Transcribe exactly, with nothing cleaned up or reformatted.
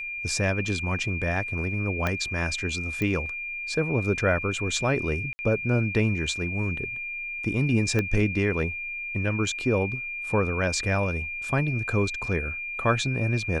the savages marching back and leaving the whites masters of the field. Several of the trappers were slightly, but none dangerously wounded. The Indians had paid dearly, in numbers killed, for their rascality. Finding the coast clear, Carson and his men